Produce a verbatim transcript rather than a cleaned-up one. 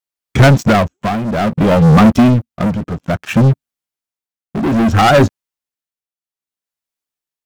Canst thou find out the Almighty unto perfection? It is as high as